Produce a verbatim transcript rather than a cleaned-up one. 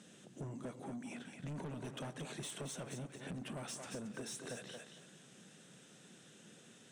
ungă cu mir. Dincolo de toate, Hristos a venit pentru astfel de stări.